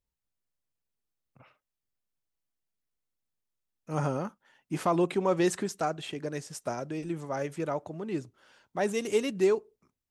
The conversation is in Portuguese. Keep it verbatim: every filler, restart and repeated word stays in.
Aham. E falou que uma vez que o Estado chega nesse estado, ele vai virar o comunismo. Mas ele, ele deu.